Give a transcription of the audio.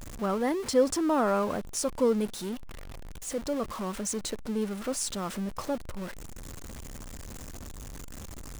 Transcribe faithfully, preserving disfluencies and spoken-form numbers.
Well then, till tomorrow at Sokolniki, said Dólokhov as he took leave of Rostov in the club port.